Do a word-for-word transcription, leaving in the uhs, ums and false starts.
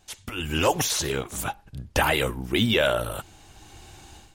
Explosive diarrhea.